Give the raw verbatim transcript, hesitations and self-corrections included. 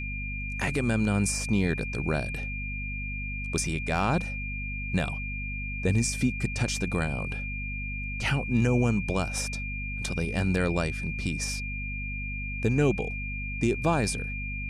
Agamemnon sneered at the red. Was he a god? No. Then his feet could touch the ground. Count no one blessed until they end their life in peace. The noble, the advisor,